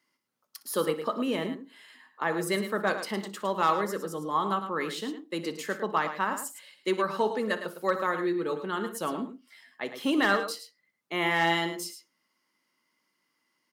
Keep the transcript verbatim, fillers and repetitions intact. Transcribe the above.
So they put me in. I was in for about ten to twelve hours. It was a long operation. They did triple bypass. They were hoping that the fourth artery would open on its own. I came out, and